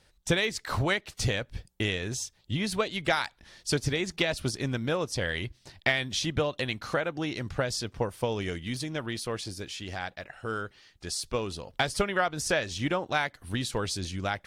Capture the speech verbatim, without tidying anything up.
Today's quick tip is use what you got. So today's guest was in the military, and she built an incredibly impressive portfolio using the resources that she had at her disposal. As Tony Robbins says, you don't lack resources, you lack